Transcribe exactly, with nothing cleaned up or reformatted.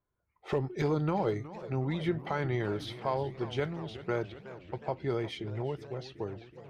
From Illinois, Norwegian pioneers followed the general spread of population northwestward.